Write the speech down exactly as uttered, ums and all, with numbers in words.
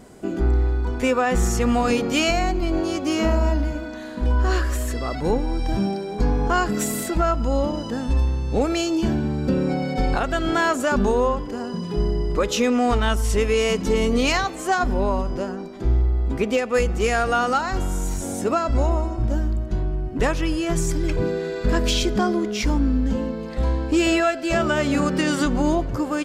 Ты восьмой день недели. Ах, свобода, ах, свобода. У меня одна забота. Почему на свете нет завода, где бы делалась свобода? Даже если, как считал ученый, ее делают из буквы